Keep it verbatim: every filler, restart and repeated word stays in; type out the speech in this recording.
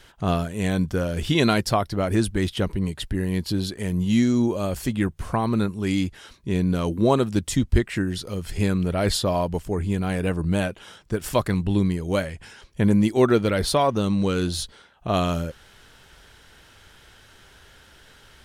Uh, and uh, he and I talked about his base jumping experiences, and you uh, figure prominently in uh, one of the two pictures of him that I saw before he and I had ever met that fucking blew me away. And in the order that I saw them was... Uh,